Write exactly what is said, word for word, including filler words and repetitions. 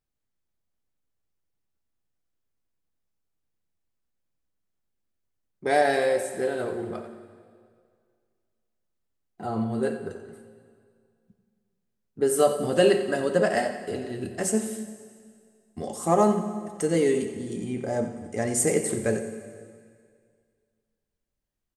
بس ده اللي انا بقوله بقى. اه ما هو ده بالظبط، ما هو ده اللي ما هو ده بقى اللي للاسف مؤخرا ابتدى ي- ي- يبقى يعني سائد في البلد.